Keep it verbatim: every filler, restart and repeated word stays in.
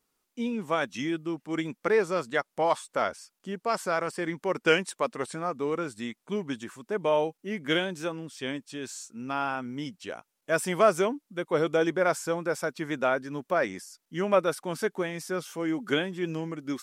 invadido por empresas de apostas, que passaram a ser importantes patrocinadoras de clubes de futebol e grandes anunciantes na mídia. Essa invasão decorreu da liberação dessa atividade no país, e uma das consequências foi o grande número de